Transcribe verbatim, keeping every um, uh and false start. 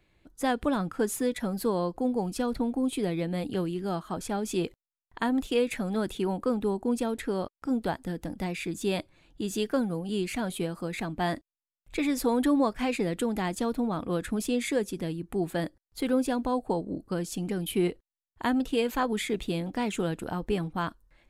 在布朗克斯乘坐公共交通工具的人们有一个好消息， M T A 承诺提供更多公交车、更短的等待时间，以及更容易上学和上班。这是从周末开始的重大交通网络重新设计的一部分，最终将包括五个行政区。M T A 发布视频概述了主要变化。